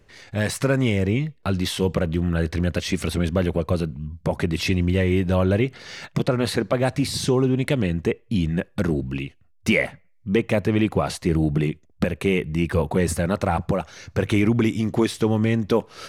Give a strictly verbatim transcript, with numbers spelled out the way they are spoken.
eh, stranieri al di sopra di una determinata cifra, se non mi sbaglio qualcosa, poche decine di migliaia di dollari, potranno essere pagati solo ed unicamente in rubli. Tiè, beccateveli qua sti rubli. Perché dico questa è una trappola? Perché i rubli in questo momento